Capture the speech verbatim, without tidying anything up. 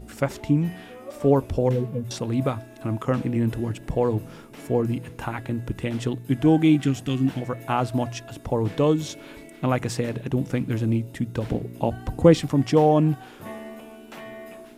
fifteen for Porro and Saliba, and I'm currently leaning towards Porro for the attacking potential. Udogie just doesn't offer as much as Porro does, and like I said, I don't think there's a need to double up. Question from John: